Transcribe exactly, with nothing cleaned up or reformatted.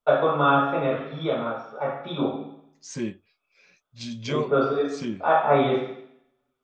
está con más energía, más activo. Sí, yo, yo- Entonces, sí. a- ahí es.